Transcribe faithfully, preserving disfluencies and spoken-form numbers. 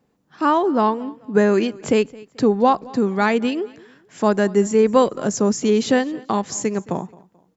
how long will it take to walk to Riding for the Disabled Association of Singapore?